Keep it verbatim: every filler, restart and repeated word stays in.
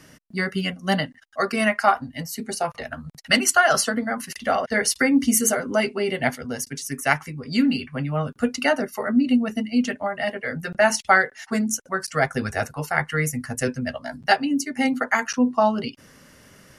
European linen, organic cotton, and super soft denim. Many styles starting around fifty dollars. Their spring pieces are lightweight and effortless, which is exactly what you need when you want to look put together for a meeting with an agent or an editor. The best part, Quince works directly with ethical factories and cuts out the middlemen. That means you're paying for actual quality.